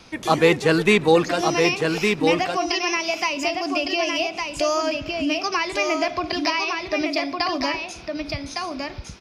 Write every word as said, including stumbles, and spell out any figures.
अबे जल्दी बोल कर, अबे जल्दी बोल कर। पोर्टल बना लिया था इधर कुछ देखियो ये, तो मेरे को मालूम है नदर पोर्टल का है, तो मैं चलता उधर, तो मैं चलता उधर